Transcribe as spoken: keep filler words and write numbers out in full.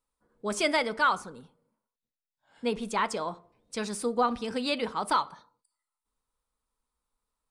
我现在就告诉你，那批假酒就是苏光平和耶律豪造的。